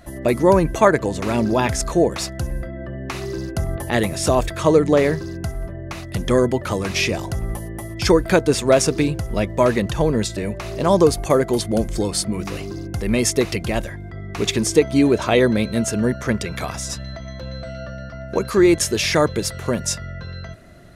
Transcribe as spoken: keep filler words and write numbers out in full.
by growing particles around wax cores, adding a soft colored layer and durable colored shell. Shortcut this recipe like bargain toners do, and all those particles won't flow smoothly. They may stick together, which can stick you with higher maintenance and reprinting costs. What creates the sharpest prints?